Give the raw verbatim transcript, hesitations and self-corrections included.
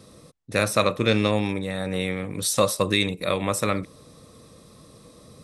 تحس على طول انهم يعني مستقصدينك، او مثلا